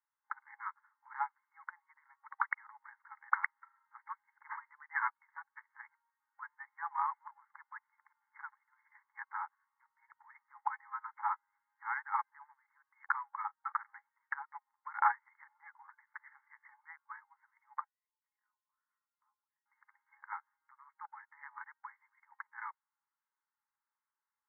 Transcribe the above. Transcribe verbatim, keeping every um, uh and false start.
कर लेना और आप वीडियो का ये रिलेक्ट बटन जरूर प्रेस कर लेना। दोस्तों इसके पहले मैंने आपके साथ ऐसा ही बंदरिया माँ और उसके बच्चे के बीच का वीडियो शेयर किया था जो बिल्कुल ही चौंकाने वाला था। शायद आपने वो वीडियो देखा होगा, अगर नहीं देखा तो ऊपर आई सेक्शन में और डिस्क्रिप्शन सेक्शन में मैं उस वीडियो का देख लीजिएगा। तो दोस्तों बढ़ते हैं हमारे पहले वीडियो की तरफ।